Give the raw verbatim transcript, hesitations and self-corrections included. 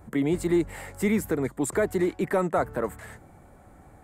примітелей, тиристорных пускателей и контакторов.